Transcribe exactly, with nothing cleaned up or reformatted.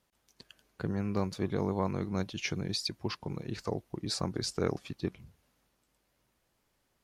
Комендант велел Ивану Игнатьичу навести пушку на их толпу и сам приставил фитиль.